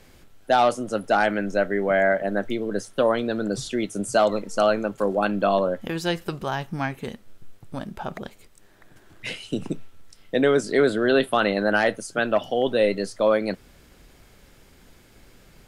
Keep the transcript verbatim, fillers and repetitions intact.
thousands of diamonds everywhere, and that people were just throwing them in the streets and selling selling them for one dollar. It was like the black market went public. And it was it was really funny. And then I had to spend a whole day just going and